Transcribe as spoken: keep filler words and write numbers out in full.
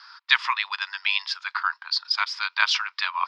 differently within the means of the current business. That's the that's sort of DevOps.